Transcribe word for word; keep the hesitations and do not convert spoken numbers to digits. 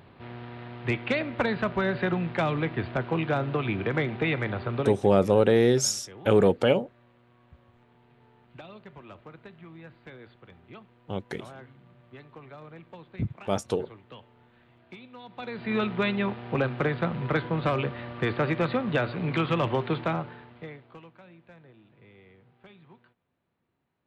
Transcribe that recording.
¿De qué empresa puede ser un cable que está colgando libremente y amenazando? ¿Tu jugador es europeo? Dado que por la fuerte lluvia se desprendió. Ok. Estaba bien colgado en el poste y ¡pras! Se soltó. Y no ha aparecido el dueño o la empresa responsable de esta situación. Ya incluso la foto está eh, colocadita en el